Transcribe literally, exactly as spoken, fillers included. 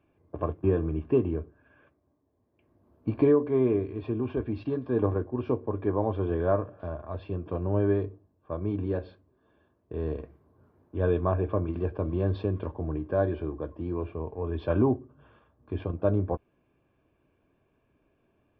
a partir del ministerio. Y creo que es el uso eficiente de los recursos porque vamos a llegar a, a ciento nueve familias eh, y además de familias también centros comunitarios, educativos o, o de salud, que son tan importantes